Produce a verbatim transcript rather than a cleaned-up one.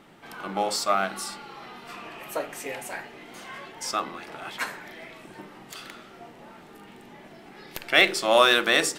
On both sides. It's like C S I. Something like that. Okay, so all the way to base.